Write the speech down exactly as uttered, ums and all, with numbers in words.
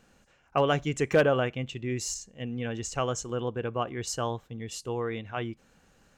I would like you to kind of like introduce and, you know, just tell us a little bit about yourself and your story and how you